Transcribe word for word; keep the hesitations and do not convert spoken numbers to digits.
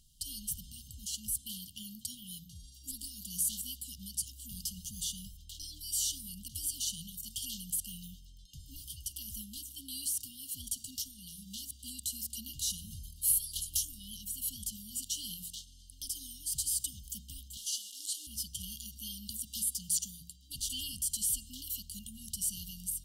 turns the back-washing speed in time, regardless of the equipment's operating pressure, always showing the position of the cleaning scanner. Working together with the new Sky Filter Controller with Bluetooth connection, full control of the filter is achieved. It allows to stop the backwashing automatically at the end of the piston stroke, which leads to significant water savings.